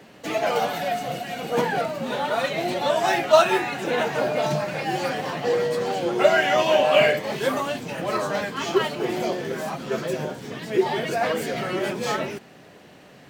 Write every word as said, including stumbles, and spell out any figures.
Hey, buddy! Hey, yo! Hey! What a ranch!